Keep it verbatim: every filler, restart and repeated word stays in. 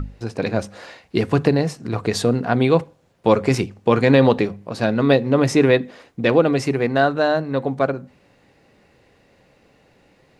te alejas. Y después tenés los que son amigos porque sí, porque no hay motivo. O sea, no me, no me sirve, de bueno me sirve nada, no comparto